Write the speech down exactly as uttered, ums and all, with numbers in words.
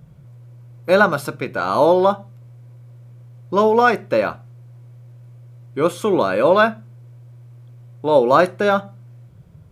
Elämässä pitää olla low-lightteja. Jos sulla ei ole low-lightteja,